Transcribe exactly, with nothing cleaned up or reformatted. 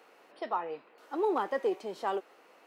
ဖြစ်ပါတယ်အမှုမှာတက်တည်ထင်ရှားလို့